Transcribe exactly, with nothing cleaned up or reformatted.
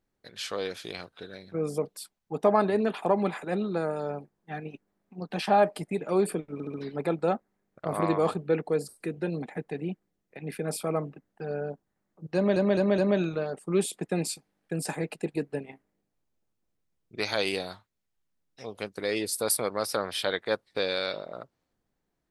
يعني شوية فيها وكده يعني. بالظبط. وطبعا لان الحرام والحلال آه، يعني متشعب كتير قوي في المجال ده، المفروض يبقى اه. واخد باله كويس جدا من الحته دي. لان في ناس فعلا بت آه، قدام قدام قدام قدام الفلوس بتنسى بتنسى حاجات كتير جدا يعني. دي حقيقة. ممكن تلاقيه يستثمر مثلا في شركات